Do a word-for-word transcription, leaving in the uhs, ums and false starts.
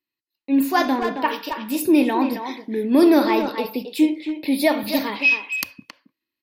Une fois dans le parc Disneyland, le monorail effectue plusieurs virages.